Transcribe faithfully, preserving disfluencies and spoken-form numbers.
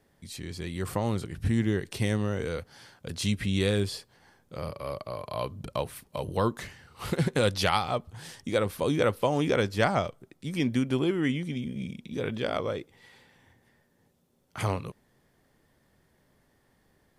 Say your phone is a computer, a camera, a, a G P S, uh, a, a, a, a work, a job. You got a phone. You got a phone. You got a job. You can do delivery. You can. You, you got a job. Like, I don't know.